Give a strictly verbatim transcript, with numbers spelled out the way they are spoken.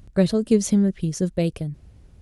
Gretel gives him a piece of bacon.